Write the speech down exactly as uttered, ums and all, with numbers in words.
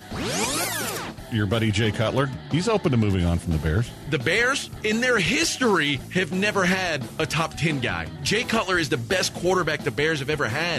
Your buddy Jay Cutler, he's open to moving on from the Bears. The Bears, in their history, have never had a top ten guy. Jay Cutler is the best quarterback the Bears have ever had.